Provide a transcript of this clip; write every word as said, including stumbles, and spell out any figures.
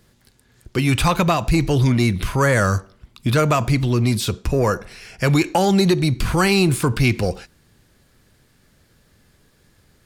But you talk about people who need prayer. You talk about people who need support. And we all need to be praying for people.